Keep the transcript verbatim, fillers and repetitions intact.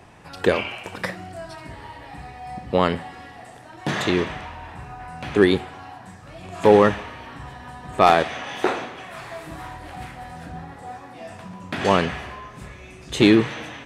Go. One, two, three, four, five. One, two,